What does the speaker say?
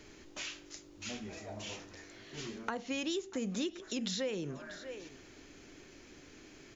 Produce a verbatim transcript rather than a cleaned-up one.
аферисты дик и джейн